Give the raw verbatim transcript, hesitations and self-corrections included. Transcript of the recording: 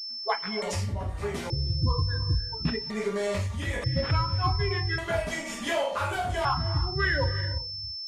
Right here on Smart Radio. Nigga, man. Yeah. And I don't mean it, man. Yo, I love y'all. For real.